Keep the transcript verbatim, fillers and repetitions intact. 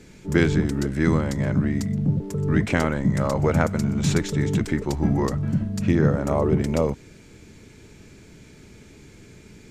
busy reviewing and re recounting uh, what happened in the sixties to people who were here and already know.